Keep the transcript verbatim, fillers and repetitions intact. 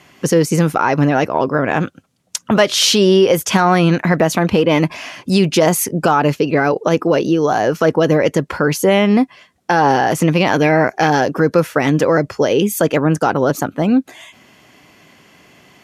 So season five, when they're like all grown up. But she is telling her best friend Peyton, you just got to figure out like what you love, like whether it's a person, uh, a significant other, a group of friends, or a place. Like everyone's got to love something.